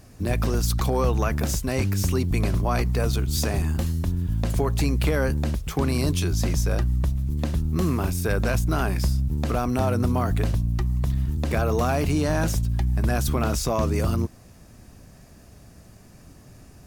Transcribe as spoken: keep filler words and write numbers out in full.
Necklace coiled like a snake, sleeping in white desert sand. fourteen carat, twenty inches, he said. Hmm, I said, that's nice, but I'm not in the market. Got a light, he asked, and that's when I saw the un-